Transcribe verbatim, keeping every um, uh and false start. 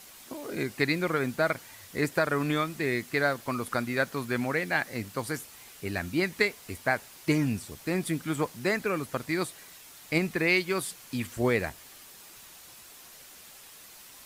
¿no? eh, queriendo reventar esta reunión de que era con los candidatos de Morena. Entonces, el ambiente está tenso, tenso incluso dentro de los partidos, entre ellos y fuera.